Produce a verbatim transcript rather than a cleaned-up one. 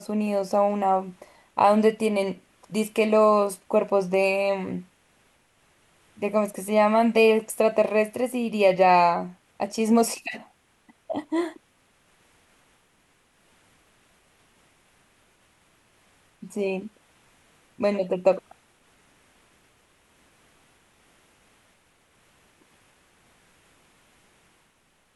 Unidos a una, a donde tienen, dizque los cuerpos de, de, ¿cómo es que se llaman? De extraterrestres y iría ya a chismosear. Sí, bueno, te toca.